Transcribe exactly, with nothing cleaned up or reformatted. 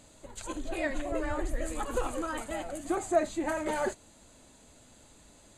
Just says she had an hour.